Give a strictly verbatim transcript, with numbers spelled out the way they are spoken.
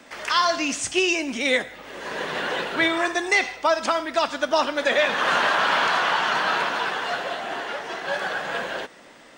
Aldi skiing gear. We were in the nip by the time we got to the bottom of the hill.